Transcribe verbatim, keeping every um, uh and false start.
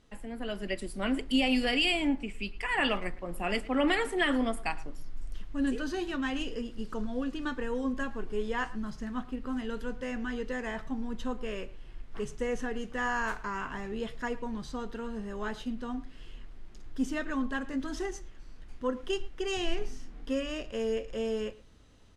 a los derechos humanos y ayudaría a identificar a los responsables, por lo menos en algunos casos. Bueno, ¿sí? Entonces, Yomari, y, y como última pregunta, porque ya nos tenemos que ir con el otro tema, yo te agradezco mucho que, que estés ahorita a, a vía Skype con nosotros desde Washington. Quisiera preguntarte, entonces, ¿por qué crees que eh, eh,